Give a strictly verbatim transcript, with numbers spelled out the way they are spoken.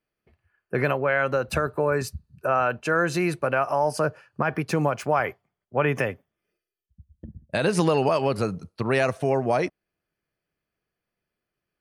They're going to wear the turquoise uh, jerseys, but also might be too much white. What do you think? That is a little white. What's a three out of four white?